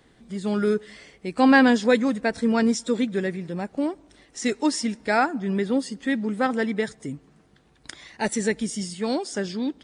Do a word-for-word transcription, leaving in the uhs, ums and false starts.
disons-le, est quand même un joyau du patrimoine historique de la ville de Mâcon. C'est aussi le cas d'une maison située boulevard de la Liberté. À ces acquisitions s'ajoutent